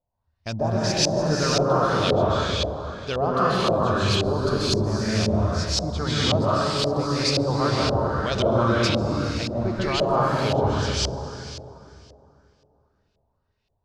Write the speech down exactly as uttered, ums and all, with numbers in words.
And that extends to their outdoor collections. Their outdoor furniture is built to withstand featuring rust-free stainless steel hardware, weather-ready T V, and quick-dry furniture.